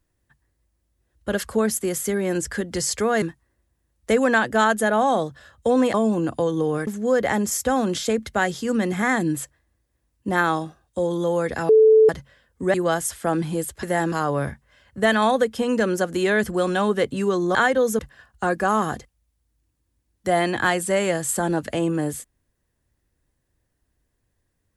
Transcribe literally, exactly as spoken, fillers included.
But of course the Assyrians could destroy them. They were not gods at all, only own, O Lord, of wood and stone shaped by human hands. Now, O Lord our God, rescue us from his power. Then all the kingdoms of the earth will know that you alone are idols of our God. Then Isaiah, son of Amos,